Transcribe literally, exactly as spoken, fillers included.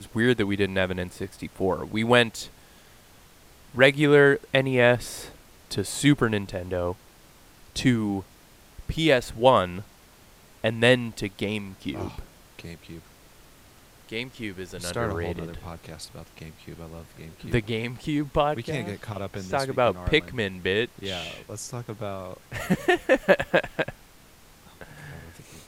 It's weird that we didn't have an N sixty-four. We went regular N E S to Super Nintendo to P S one and then to GameCube. Oh, GameCube. GameCube is an Start underrated. Start a whole other podcast about the GameCube. I love GameCube. The GameCube podcast? We can't get caught up in let's this. Let's talk about Pikmin, bitch. Yeah, let's talk about...